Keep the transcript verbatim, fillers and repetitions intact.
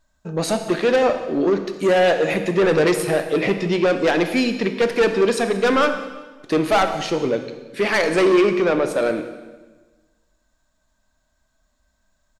اتبسطت كده وقلت يا الحته دي انا دارسها، الحته دي جم... يعني في تريكات كده بتدرسها في الجامعه بتنفعك في شغلك، في حاجه زي ايه كده مثلا؟